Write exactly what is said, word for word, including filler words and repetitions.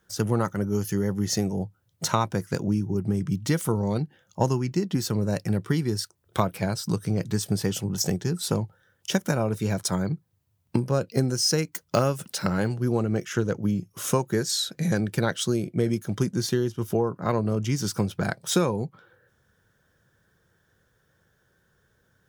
So we're not going to go through every single topic that we would maybe differ on, although we did do some of that in a previous podcast looking at dispensational distinctives. So check that out if you have time. But in the sake of time, we want to make sure that we focus and can actually maybe complete the series before, I don't know, Jesus comes back. So